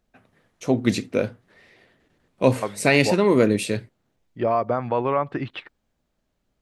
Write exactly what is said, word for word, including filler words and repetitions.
Çok gıcıktı. Of, Abi sen va- yaşadın mı böyle bir şey? ya ben Valorant'a ilk